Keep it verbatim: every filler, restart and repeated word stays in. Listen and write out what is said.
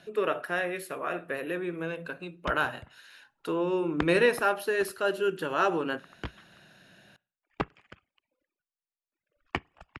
तो रखा है, ये सवाल पहले भी मैंने कहीं पढ़ा है। तो मेरे हिसाब से इसका जो जवाब होना